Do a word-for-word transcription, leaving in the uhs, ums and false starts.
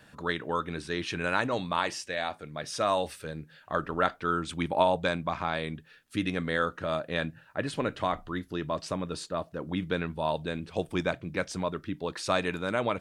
great organization. And I know my staff and myself and our directors, we've all been behind Feeding America. And I just want to talk briefly about some of the stuff that we've been involved in. Hopefully that can get some other people excited. And then I want to